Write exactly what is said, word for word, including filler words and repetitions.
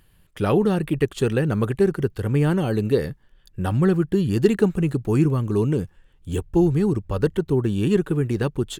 Cloud ஆர்க்கிடெக்சர்ல நம்மகிட்ட இருக்குற திறமையான ஆளுங்க நம்மள விட்டு எதிரி கம்பெனிக்கு போயிருவாங்களோன்னு எப்பவுமே ஒரு பதட்டத்தோடயே இருக்க வேண்டியதா போச்சு.